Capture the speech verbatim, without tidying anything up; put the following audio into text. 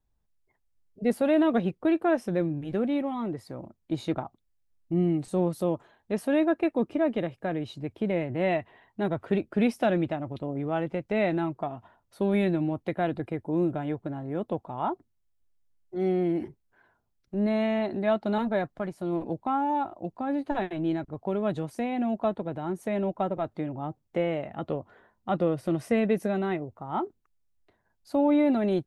で、それなんかひっくり返すとでも緑色なんですよ、石が。うん、そうそう。で、それが結構キラキラ光る石で綺麗で、なんかクリ、クリスタルみたいなことを言われてて、なんかそういうの持って帰ると結構運が良くなるよとか。うん。ねえ。で、あとなんかやっぱりその丘、丘自体になんかこれは女性の丘とか男性の丘とかっていうのがあって、あと、あとその性別がない丘そういうのに行っ